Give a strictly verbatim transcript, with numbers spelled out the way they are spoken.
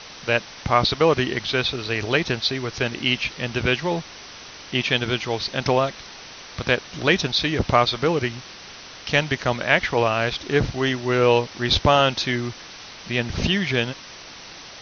that possibility exists as a latency within each individual, each individual's intellect, but that latency of possibility can become actualized if we will respond to the infusion